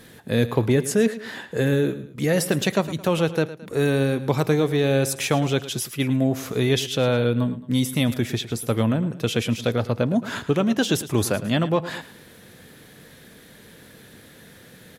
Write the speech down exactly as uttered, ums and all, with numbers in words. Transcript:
kobiecych. Ja jestem ciekaw i to, że te bohaterowie z książek czy z filmów jeszcze no, nie istnieją w tym świecie przedstawionym, te sześćdziesiąt cztery lata temu, to dla mnie też jest plusem, nie? No bo